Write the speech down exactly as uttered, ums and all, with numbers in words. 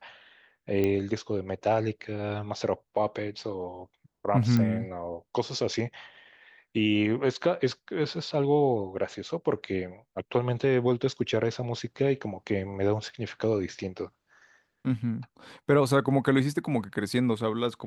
el disco de Metallica, Master of Puppets o Rammstein Ujú. o cosas así. Y es, ca- es, eso es algo gracioso porque actualmente he vuelto a escuchar esa música y como que me da un significado distinto. Ujú. Pero, o sea, como que lo hiciste como que creciendo, o sea, hablas